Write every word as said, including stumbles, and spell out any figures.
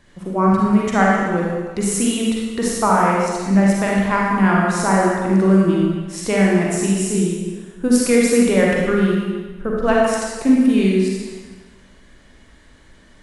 wantonly trifled with, deceived, despised, and I spent half an hour silent and gloomy, staring at C C, who scarcely dared to breathe, perplexed, confused,